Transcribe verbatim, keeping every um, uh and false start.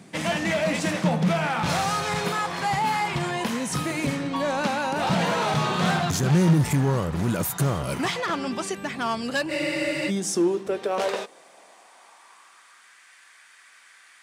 زمان الحوار والأفكار، نحن عم ننبسط، نحن عم نغني صوتك على